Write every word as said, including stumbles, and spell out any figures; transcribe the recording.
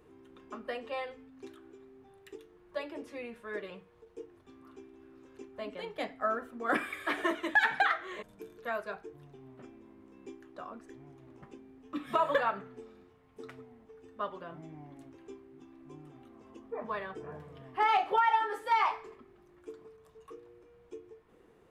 I'm thinking, thinking Tutti Frutti. Thinking. Thinking earthworm. Go, let's go. Dogs. Bubblegum. Bubblegum. Bueno. Hey, quiet on the set!